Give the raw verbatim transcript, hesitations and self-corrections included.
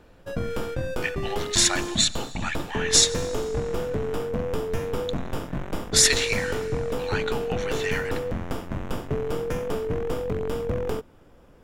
And all the disciples spoke likewise. Sit here while I go over there and